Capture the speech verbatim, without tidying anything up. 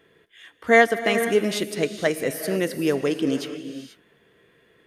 Prayers of thanksgiving should take place as soon as we awaken each